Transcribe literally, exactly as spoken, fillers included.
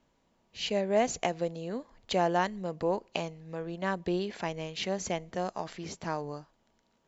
Sheares Avenue Jalan Merbok and Marina Bay Financial Centre Office Tower